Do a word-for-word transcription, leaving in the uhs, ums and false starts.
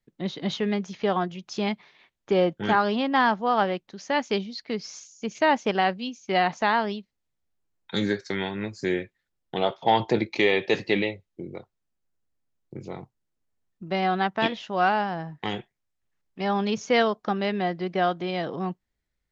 un, ch- un chemin différent du tien. T'es- Oui, T'as rien à voir avec tout ça. C'est juste que c'est ça, c'est la vie, ça, ça arrive. exactement. Non, c'est, on la prend telle que, telle qu'elle est. C'est ça. C'est ça. Ben, on n'a pas le Tu- choix, euh, Ouais. mais on essaie euh, quand même euh, de garder euh, un